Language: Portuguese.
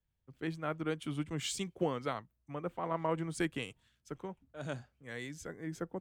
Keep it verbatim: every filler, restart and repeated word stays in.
Não fez nada durante os últimos cinco anos. Ah, manda falar mal de não sei quem. Sacou? Uhum. E aí isso, isso acontece.